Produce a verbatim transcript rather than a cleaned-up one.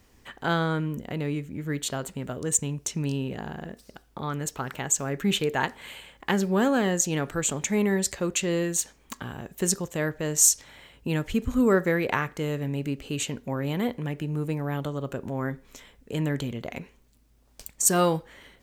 Um, I know you've you've reached out to me about listening to me uh, on this podcast, so I appreciate that. As well as, you know, personal trainers, coaches, uh, physical therapists, you know, people who are very active and maybe patient oriented and might be moving around a little bit more in their day to day. So